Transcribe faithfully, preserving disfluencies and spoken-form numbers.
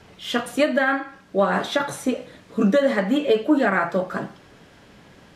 شخصية waa shaqsi hurdada hadii ay ku yaraato kale